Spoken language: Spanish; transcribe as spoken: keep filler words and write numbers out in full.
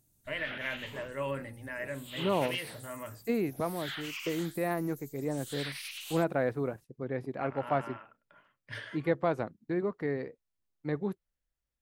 No eran grandes ladrones ni nada, eran medio No, traviesos nada más. sí, vamos a decir veinte años que querían hacer una travesura, se podría decir, algo fácil. Ah, ¿Y qué pasa? Yo digo que me gusta,